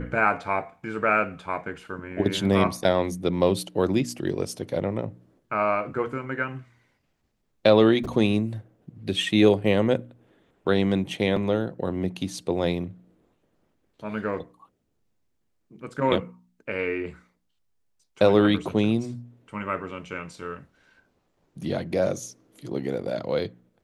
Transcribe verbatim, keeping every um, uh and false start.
bad top. These are bad topics for me. Which name uh, sounds the most or least realistic? I don't know. Uh, go through them again. Ellery Queen, Dashiell Hammett, Raymond Chandler, or Mickey Spillane. I'm gonna go. Let's go yep. with A. Ellery Queen. Twenty-five percent chance here. Yeah, I guess if you look at it that way.